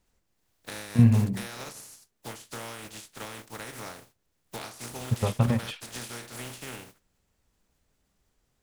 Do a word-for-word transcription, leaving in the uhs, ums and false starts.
Uhum. porque elas constroem, destroem, por aí vai. Assim como tinha no Exatamente. dezoito, vinte e um.